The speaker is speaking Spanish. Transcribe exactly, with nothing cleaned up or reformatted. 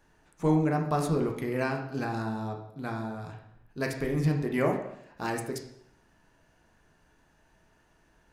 Fue un gran paso de lo que era la, la, la experiencia anterior a esta experiencia.